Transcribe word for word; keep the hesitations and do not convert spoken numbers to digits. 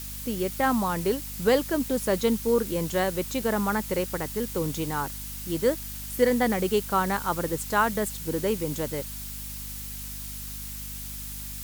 இரண்டாயிரத்தி எட்டாம் ஆண்டில் வெல்கம் டு சஜ்ஜன்பூர் என்ற வெற்றிகரமான திரைப்படத்தில் தோன்றினார், இது சிறந்த நடிகைக்கான அவரது ஸ்டார்டஸ்ட் விருதை வென்றது.